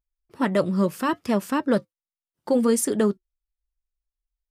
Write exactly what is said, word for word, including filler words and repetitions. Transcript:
hoạt động hợp pháp theo pháp luật. Cùng với sự đầu